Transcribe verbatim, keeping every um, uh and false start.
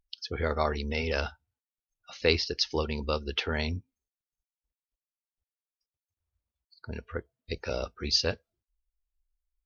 So here I've already made a, a face that's floating above the terrain. I'm going to pick a preset.